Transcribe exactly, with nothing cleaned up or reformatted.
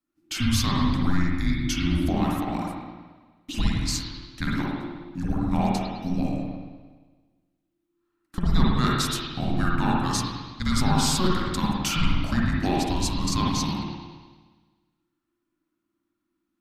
two seven three eight two five five. Please, get help. You are not alone. Coming up next on Weird Darkness, it is our second of two creepypastas in this episode.